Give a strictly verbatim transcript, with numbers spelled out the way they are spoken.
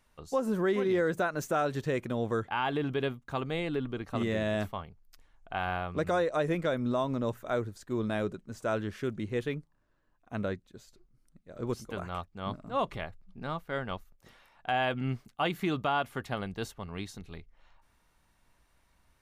Was it really, brilliant. Or is that nostalgia taking over? A little bit of column A, a little bit of column yeah. B. It's fine. Um, like I, I think I'm long enough out of school now that nostalgia should be hitting, and I just, yeah, I wouldn't still go back. Not. No. no. Okay. No, fair enough. Um, I feel bad for telling this one recently.